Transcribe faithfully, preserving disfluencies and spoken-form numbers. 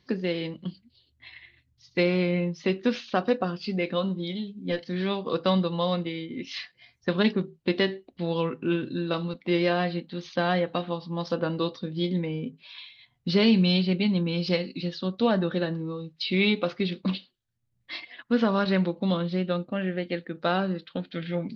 que c'est, c'est, c'est tout, ça fait partie des grandes villes. Il y a toujours autant de monde et c'est vrai que peut-être pour l- l'embouteillage et tout ça, il n'y a pas forcément ça dans d'autres villes, mais j'ai aimé, j'ai bien aimé. J'ai, j'ai surtout adoré la nourriture parce que je, faut savoir, j'aime beaucoup manger. Donc quand je vais quelque part, je trouve toujours